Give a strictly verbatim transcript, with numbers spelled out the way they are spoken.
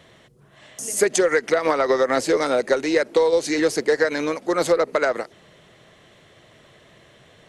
Se ha hecho reclamo a la gobernación, a la alcaldía, a todos, y ellos se quejan en una sola palabra.